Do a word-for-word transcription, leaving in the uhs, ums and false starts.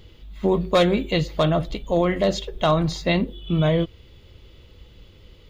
Woodbury is one of the oldest towns in Maryland.